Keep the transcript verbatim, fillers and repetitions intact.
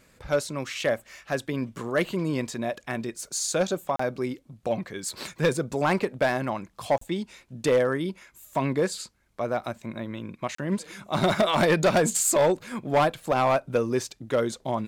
personal chef has been breaking the internet, and it's certifiably bonkers. There's a blanket ban on coffee, dairy, fungus. By that, I think they mean mushrooms, uh, iodized salt, white flour, the list goes on.